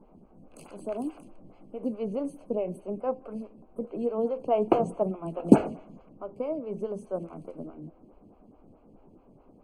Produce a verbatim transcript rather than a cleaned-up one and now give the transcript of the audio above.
చూసారా, ఇది whistles friends. ఇంకా ఇప్పుడు ఇప్పుడు ఈరోజు ట్రై చేస్తాను అనమాట నేను. ఓకే, విజిల్స్ అనమాట ఇది మనం.